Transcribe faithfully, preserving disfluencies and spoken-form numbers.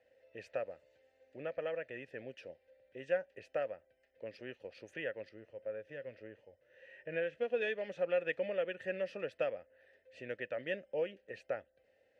Estaba. Una palabra que dice mucho. Ella estaba con su hijo, sufría con su hijo, padecía con su hijo. En el espejo de hoy vamos a hablar de cómo la Virgen no solo estaba, sino que también hoy está.